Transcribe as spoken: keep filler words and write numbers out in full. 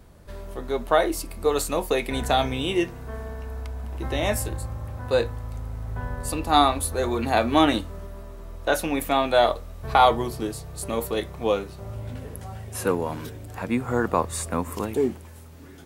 For a good price, you could go to Snowflake anytime you needed, get the answers. But sometimes they wouldn't have money. That's when we found out how ruthless Snowflake was. So, um, have you heard about Snowflake? Dude.